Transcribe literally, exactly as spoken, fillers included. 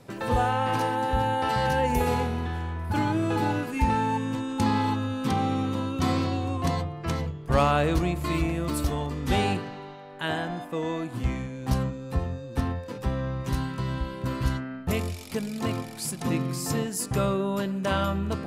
flying through the view. Priory fields for me and for you. Picnics and Dixie's going down the